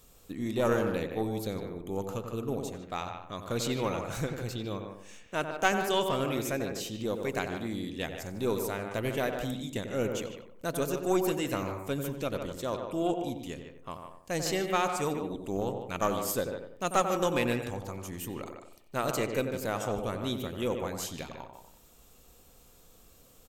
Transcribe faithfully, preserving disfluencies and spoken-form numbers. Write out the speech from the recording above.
预料认累过预症五多，科科诺前八啊，科西诺了，科西诺。那单周防御率三点七六，被打击率两成六三 ，W H I P 一点二九。那主要是郭一正这场分数掉的比较多一点啊，但先发只有五夺拿到一胜，那大部分都没能投长局数了。那而且跟比赛后段逆转也有关系啦。